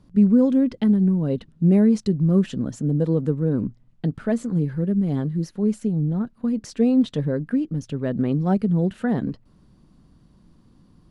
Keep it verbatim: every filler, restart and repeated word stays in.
Bewildered and annoyed, Mary stood motionless in the middle of the room, and presently heard a man whose voice seemed not quite strange to her greet Mister Redmain like an old friend.